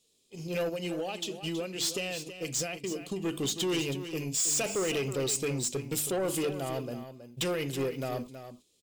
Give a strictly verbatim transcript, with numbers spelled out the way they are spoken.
you know, when you watch it, you understand exactly what Kubrick was doing in, in separating those things, the before Vietnam and during Vietnam.